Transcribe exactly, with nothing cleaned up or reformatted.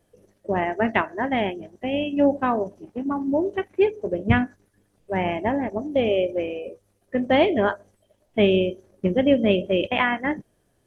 Và quan trọng đó là những cái nhu cầu, những cái mong muốn cấp thiết của bệnh nhân, và đó là vấn đề về kinh tế nữa. Thì những cái điều này thì a i nó